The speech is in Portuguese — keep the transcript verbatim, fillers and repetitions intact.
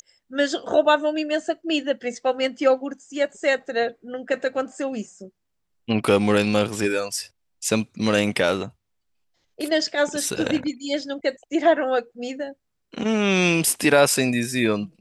mas roubavam-me imensa comida, principalmente iogurtes e etcétera. Nunca te aconteceu isso? Nunca morei numa residência. Sempre morei em casa. E nas casas Isso que tu é. dividias nunca te tiraram a comida? Hum, se tirassem diziam